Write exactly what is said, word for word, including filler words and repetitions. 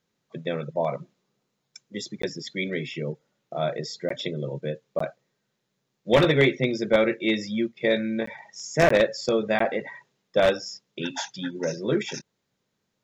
but down at the bottom, just because the screen ratio uh, is stretching a little bit. But one of the great things about it is you can set it so that it does H D resolution.